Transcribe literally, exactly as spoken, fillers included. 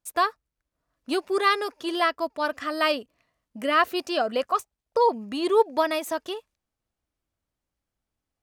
त यो पुरानो किल्लाको पर्खाललाई ग्राफिटीहरूले कस्तो विरूप बनाइसके!